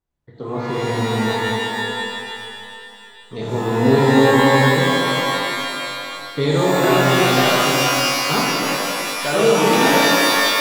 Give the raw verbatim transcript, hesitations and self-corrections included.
Esto no se... Es un... Pero... ¿Ah?